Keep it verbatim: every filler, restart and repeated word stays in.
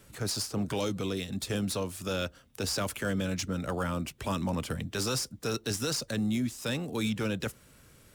ecosystem globally in terms of the, the self-care management around plant monitoring? Does this does, is this a new thing, or are you doing a different